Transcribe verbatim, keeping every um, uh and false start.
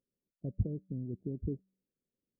a person with your